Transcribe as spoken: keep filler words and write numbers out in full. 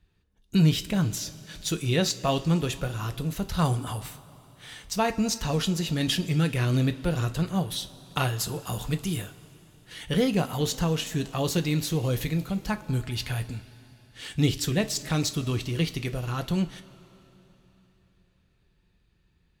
Nicht ganz. Zuerst baut man durch Beratung Vertrauen auf. Zweitens tauschen sich Menschen immer gerne mit Beratern aus, also auch mit dir. Reger Austausch führt außerdem zu häufigen Kontaktmöglichkeiten. Nicht zuletzt kannst du durch die richtige Beratung